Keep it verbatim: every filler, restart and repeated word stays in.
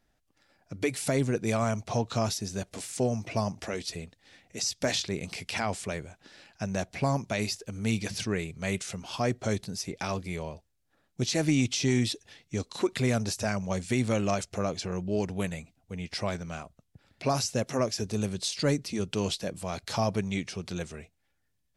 A big favourite at the Iron Podcast is their Perform plant protein, especially in cacao flavour, and their plant-based omega three made from high-potency algae oil. Whichever you choose, you'll quickly understand why Vivo Life products are award-winning when you try them out. Plus, their products are delivered straight to your doorstep via carbon-neutral delivery.